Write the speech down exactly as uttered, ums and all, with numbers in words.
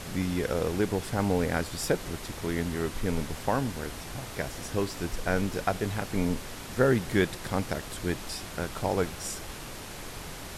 the uh, Liberal family, as you said, particularly in the European Liberal Forum, where this podcast is hosted. And I've been having very good contacts with uh, colleagues